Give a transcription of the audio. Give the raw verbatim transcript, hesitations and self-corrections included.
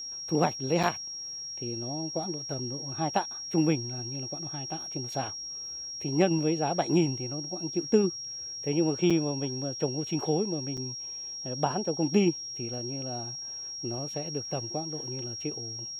thu hoạch lấy hạt thì nó quãng độ tầm độ hai tạ, trung bình là như là quãng độ hai tạ trên một sào. Thì nhân với giá bảy nghìn thì nó quãng triệu tư. Thế nhưng mà khi mà mình mà trồng ngô sinh khối mà mình bán cho công ty thì là như là nó sẽ được tầm quãng độ như là triệu